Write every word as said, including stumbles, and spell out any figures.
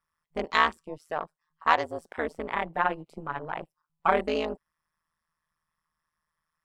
then ask yourself, how does this person add value to my life? Are they